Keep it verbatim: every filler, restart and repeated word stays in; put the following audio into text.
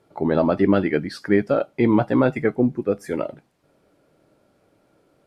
come la matematica discreta e matematica computazionale.